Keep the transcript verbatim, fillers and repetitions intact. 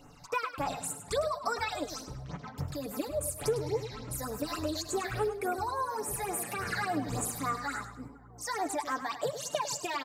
Stapelst du oder ich? Gewinnst du, so werde ich dir ein großes Geheimnis verraten. Sollte aber ich der Stern